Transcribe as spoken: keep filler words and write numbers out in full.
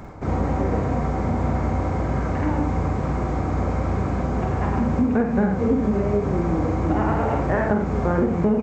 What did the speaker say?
That was funny.